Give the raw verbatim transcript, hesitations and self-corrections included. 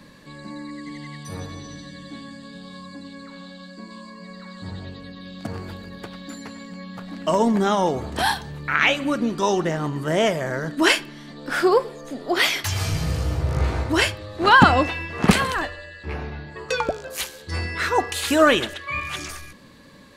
Oh no, I wouldn't go down there. What? Who? What? What? Whoa! Ah. How curious.